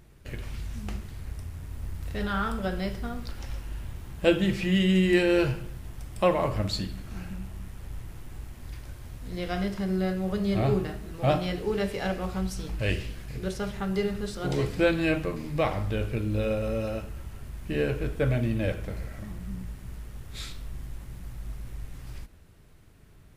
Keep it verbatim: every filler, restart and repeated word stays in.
في عام غنيتها؟ هذه في أربعة وخمسين. اللي غنيتها المغنية ها؟ الأولى، المغنية ها؟ الأولى في أربعة وخمسين. أي. درس الحمدلله فاش غنيتها؟ والثانية بعد في في في الثمانينات.